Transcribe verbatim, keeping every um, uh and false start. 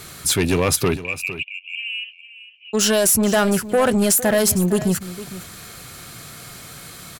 свои дела строить. Уже с недавних пор не стараюсь не быть ни в